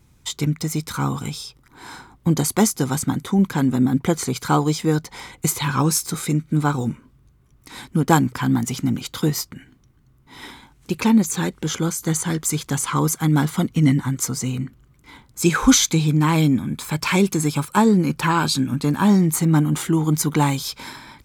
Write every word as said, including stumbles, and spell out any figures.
stimmte sie traurig. Und das Beste, was man tun kann, wenn man plötzlich traurig wird, ist herauszufinden, warum. Nur dann kann man sich nämlich trösten. Die kleine Zeit beschloss deshalb, sich das Haus einmal von innen anzusehen. Sie huschte hinein und verteilte sich auf allen Etagen und in allen Zimmern und Fluren zugleich.